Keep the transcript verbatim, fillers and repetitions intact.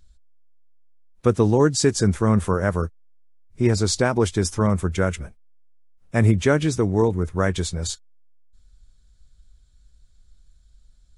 But the Lord sits enthroned forever. He has established his throne for judgment. And he judges the world with righteousness.